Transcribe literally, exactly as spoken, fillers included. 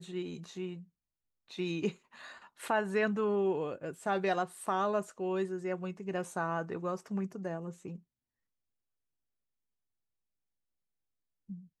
de, de, de fazendo, sabe, ela fala as coisas e é muito engraçado. Eu gosto muito dela, assim.